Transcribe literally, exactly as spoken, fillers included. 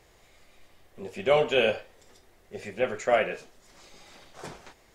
And if you don't, uh, if you've never tried it,